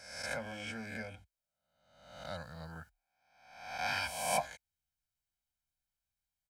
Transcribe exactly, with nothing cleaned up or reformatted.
That one was really good. I don't remember.